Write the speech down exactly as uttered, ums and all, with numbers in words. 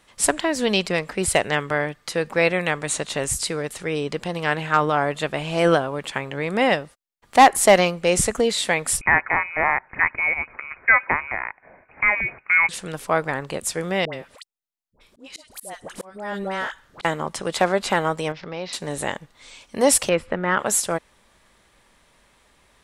Sometimes we need to increase that number to a greater number such as two or three, depending on how large of a halo we're trying to remove. That setting basically shrinks from the foreground gets removed. You should set the foreground matte channel to whichever channel the information is in. In this case, the matte was stored